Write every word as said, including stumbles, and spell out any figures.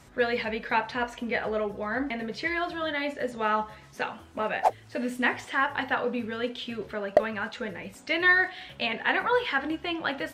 really heavy crop tops can get a little warm, and the material is really nice as well, so love it. So this next top I thought would be really cute for like going out to a nice dinner, and I don't really have anything like this